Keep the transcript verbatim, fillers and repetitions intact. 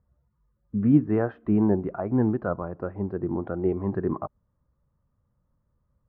Wie sehr stehen denn die eigenen Mitarbeiter hinter dem Unternehmen, hinter dem Ab